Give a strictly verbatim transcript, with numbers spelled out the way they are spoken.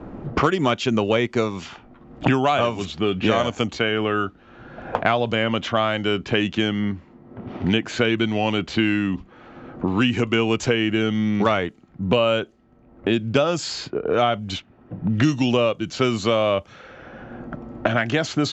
pretty much in the wake of. You're right. Of, it was the Jonathan yeah. Taylor, Alabama trying to take him. Nick Saban wanted to rehabilitate him. Right. But it does. I've just Googled up. It says, uh, and I guess this